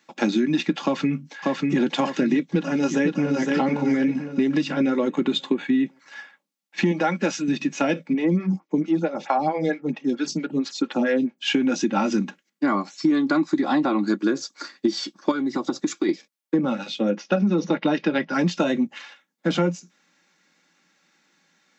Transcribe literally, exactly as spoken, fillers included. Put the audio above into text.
persönlich getroffen. Ihre Tochter lebt mit einer seltenen Erkrankung, nämlich einer Leukodystrophie. Vielen Dank, dass Sie sich die Zeit nehmen, um Ihre Erfahrungen und Ihr Wissen mit uns zu teilen. Schön, dass Sie da sind. Ja, vielen Dank für die Einladung, Herr Bless. Ich freue mich auf das Gespräch. Immer, Herr Scholz. Lassen Sie uns doch gleich direkt einsteigen. Herr Scholz,